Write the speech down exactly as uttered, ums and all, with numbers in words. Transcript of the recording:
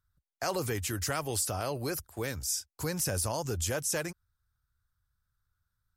Elevate your travel style with Quince. Quince has all the jet-setting